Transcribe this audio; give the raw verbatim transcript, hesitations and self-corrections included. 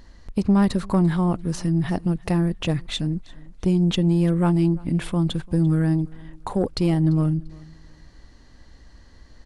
It might have gone hard with him had not Garrett Jackson, the engineer running in front of Boomerang, caught the animal.